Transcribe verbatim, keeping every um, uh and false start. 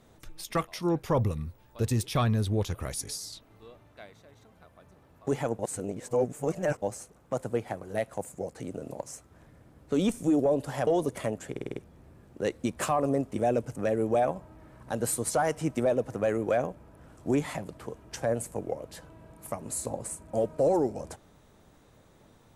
structural problem that is China's water crisis. We have both in the east of the north, but we have a lack of water in the north. So if we want to have all the country, the economy developed very well, and the society developed very well, we have to transfer water from source or borrow water.